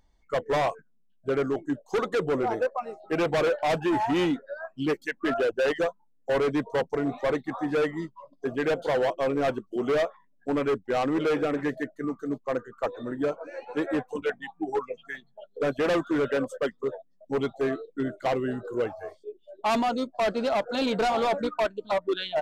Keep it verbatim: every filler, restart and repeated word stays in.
ਕਪੜਾ ਜਿਹੜੇ ਲੋਕੀ ਖੁੱਲ ਕੇ ਬੋਲੇ ਨੇ ਇਹਦੇ ਬਾਰੇ ਅੱਜ ਹੀ ਲਿਖ ਕੇ ਭੇਜਿਆ ਜਾਏਗਾ ਔਰ ਇਹਦੀ ਪ੍ਰੋਪਰ ਇਨਕੁਆਇਰੀ ਕੀਤੀ ਜਾਏਗੀ ਤੇ ਜਿਹੜੇ ਭਰਾਵਾਂ ਨੇ ਅੱਜ ਬੋਲਿਆ ਉਹਨਾਂ ਦੇ ਬਿਆਨ ਵੀ ਲਏ ਜਾਣਗੇ ਕਿ ਕਿਹਨੂੰ ਕਿਹਨੂੰ ਕਣਕ ਘੱਟ ਮਿਲ ਗਿਆ ਤੇ ਇੱਥੋਂ ਦੇ ਡੀਪੂ ਹੋਲਡਰ ਤੇ ਜਾਂ ਜਿਹੜਾ ਵੀ ਕੋਈ ਇੰਸਪੈਕਟਰ ਉਹਦੇ ਤੇ ਕਾਰਵਾਈ ਕਰਵਾਈ ਜਾਏਗੀ। ਆਮ ਆਦਮੀ ਪਾਰਟੀ ਦੇ ਆਪਣੇ ਲੀਡਰਾਂ ਵੱਲੋਂ ਆਪਣੀ ਪਾਰਟੀ ਦੇ ਖਿਲਾਫ ਬੋਲਿਆ ਜਾ